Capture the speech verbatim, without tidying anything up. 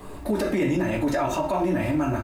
กูจะเปลี่ยนที่ไหนกูจะเอาเข้ากล้องที่ไหนให้มันอ่ะ